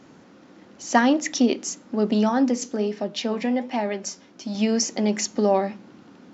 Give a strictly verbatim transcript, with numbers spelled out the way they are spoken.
Science kits will be on display for children and parents to use and explore.